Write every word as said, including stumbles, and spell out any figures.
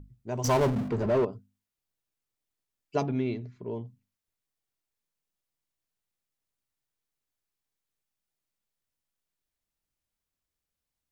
لعبة صعبة بغباوة. تلعب بمين فرون؟